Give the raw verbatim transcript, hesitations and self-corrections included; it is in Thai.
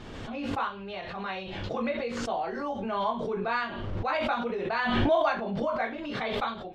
ให้ฟังเนี่ยทำไมคุณไม่ไปสอนลูกน้องคุณบ้างว่าให้ฟังคนอื่นบ้างเมื่อวานผมพูดไปไม่มีใครฟังผม